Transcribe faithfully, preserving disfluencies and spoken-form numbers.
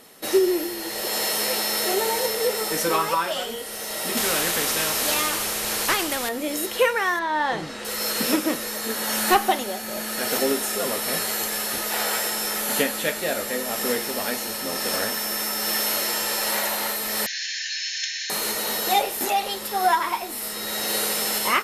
Is it on high? You can do it on your face now. Yeah. I'm the one who's the camera. Have funny with it. I have to hold it still, okay? You can't check yet, okay? We'll have to wait till the ice is melted, alright? They're sitting to us.